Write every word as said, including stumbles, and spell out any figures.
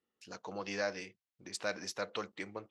la comodidad de, de, estar, de estar todo el tiempo